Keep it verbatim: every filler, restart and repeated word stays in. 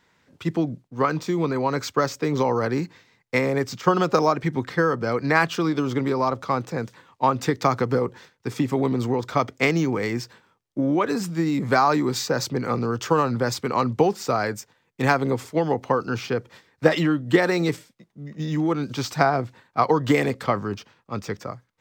people run to when they want to express things already. And it's a tournament that a lot of people care about. Naturally, there's going to be a lot of content on TikTok about the FIFA Women's World Cup anyways. What is the value assessment on the return on investment on both sides in having a formal partnership that you're getting if you wouldn't just have uh, organic coverage on TikTok?